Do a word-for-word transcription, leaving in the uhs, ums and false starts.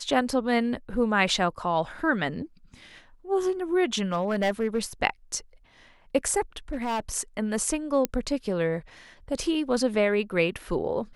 gentleman, whom I shall call Herman, was an original in every respect, except perhaps in the single particular that he was a very great fool,